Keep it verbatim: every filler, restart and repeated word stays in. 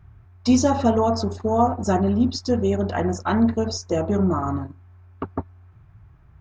Dieser verlor zuvor seine Liebste während eines Angriffs der Birmanen.